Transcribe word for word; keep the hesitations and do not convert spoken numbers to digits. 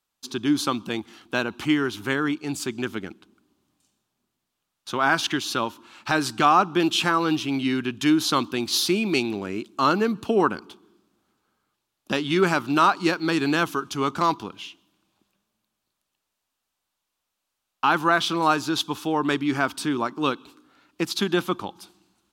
to do something that appears very insignificant. So ask yourself, has God been challenging you to do something seemingly unimportant that you have not yet made an effort to accomplish? I've rationalized this before, maybe you have too. Like, look, it's too difficult.